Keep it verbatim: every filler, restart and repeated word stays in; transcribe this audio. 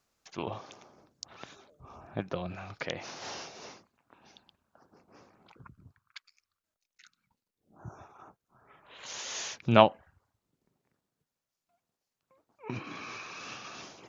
Tu. È donna, ok. No.